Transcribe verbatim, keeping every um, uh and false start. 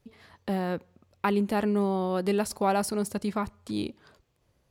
eh, all'interno della scuola sono stati fatti